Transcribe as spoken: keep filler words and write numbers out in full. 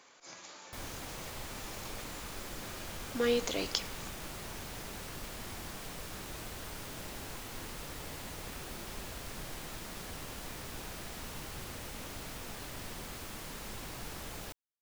Мои треки.